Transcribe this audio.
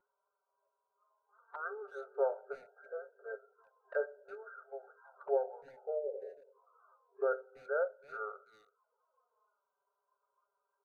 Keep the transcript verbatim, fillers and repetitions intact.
I was as often taken as usually swallowed whole, but nectar.